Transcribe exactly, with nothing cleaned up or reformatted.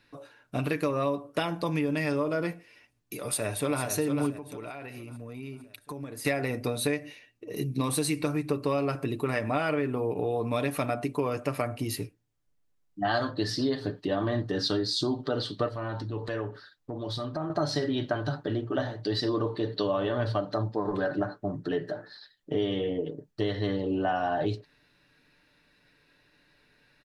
han recaudado tantos millones de dólares, y, o sea, eso las hace muy populares y muy comerciales. Entonces, eh, no sé si tú has visto todas las películas de Marvel o, o no eres fanático de esta franquicia. Claro que sí, efectivamente, soy súper, súper fanático, pero como son tantas series y tantas películas, estoy seguro que todavía me faltan por verlas completas. Eh, desde la